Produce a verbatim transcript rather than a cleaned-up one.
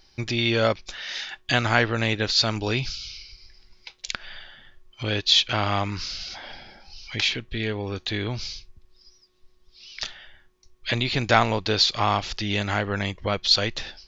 the uh, nhibernate assembly, which um, we should be able to do. And you can download this off the nhibernate website.